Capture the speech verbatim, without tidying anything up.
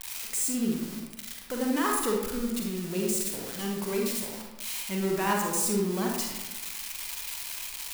exceedingly. But the master proved to be wasteful and ungrateful, and Rubezahl soon left him.